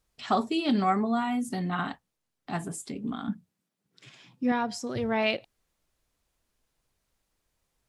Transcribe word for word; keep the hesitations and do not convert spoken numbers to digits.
healthy and normalized and not as a stigma. You're absolutely right.